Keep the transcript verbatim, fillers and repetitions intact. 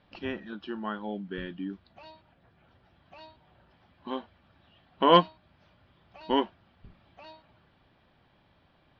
Can't enter my home, Bandu. Huh? Huh? Huh?